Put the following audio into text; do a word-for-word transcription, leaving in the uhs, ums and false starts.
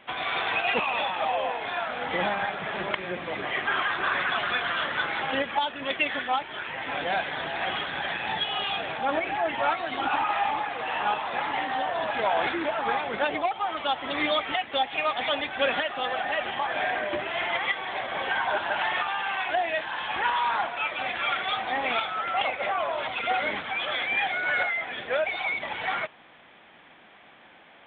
Are you pausing to take a look? Yeah. No, we can go around with us. No, he was on with us, and then we lost Nick, so I came up. I thought Nick would have head, so I would have head.